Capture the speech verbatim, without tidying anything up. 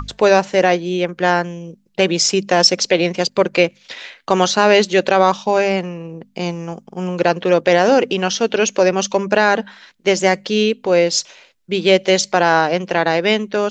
puedo hacer allí en plan de visitas, experiencias, porque como sabes, yo trabajo en, en un gran tour operador y nosotros podemos comprar desde aquí, pues, billetes para entrar a eventos.